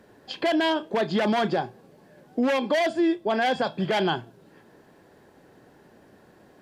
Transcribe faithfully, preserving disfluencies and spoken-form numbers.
Shikana kwa njia moja. Uongozi wanaweza pigana.